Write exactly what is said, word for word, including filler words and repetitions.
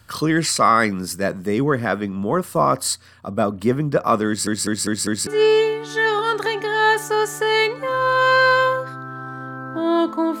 clear signs that they were having more thoughts about giving to others. Si je rendrai grâce au Seigneur en